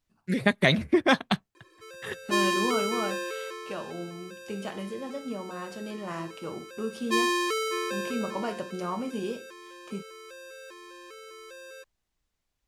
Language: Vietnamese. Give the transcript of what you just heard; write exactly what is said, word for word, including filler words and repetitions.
Bị cắt cánh. À, đúng rồi, đúng rồi. Kiểu tình trạng đấy diễn ra rất nhiều mà, cho nên là, kiểu, đôi khi nhá, khi mà có bài tập nhóm hay gì ấy, thì